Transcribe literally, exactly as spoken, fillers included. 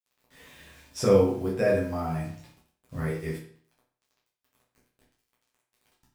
So with that in mind, right, if